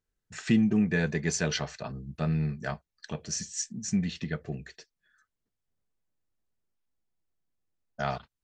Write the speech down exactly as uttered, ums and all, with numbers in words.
Findung der, der Gesellschaft an. Dann, ja, ich glaube, das ist, ist ein wichtiger Punkt. Ja.